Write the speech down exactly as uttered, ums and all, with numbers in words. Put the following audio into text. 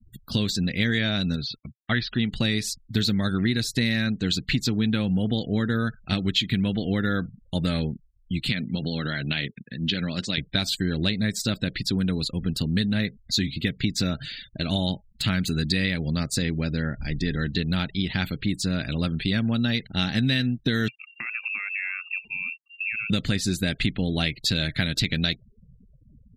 close in the area, and there's an ice cream place. There's a margarita stand. There's a pizza window mobile order, uh, which you can mobile order, although you can't mobile order at night in general. It's like that's for your late night stuff. That pizza window was open till midnight, so you could get pizza at all times of the day. I will not say whether I did or did not eat half a pizza at eleven p.m. one night. Uh, and then there's the places that people like to kind of take a night